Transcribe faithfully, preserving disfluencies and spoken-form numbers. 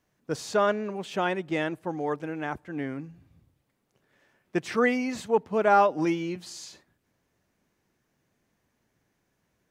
The sun will shine again for more than an afternoon. The trees will put out leaves.